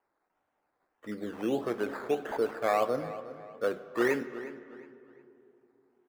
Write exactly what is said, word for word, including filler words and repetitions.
Die Besuche des Fuchses haben, seitdem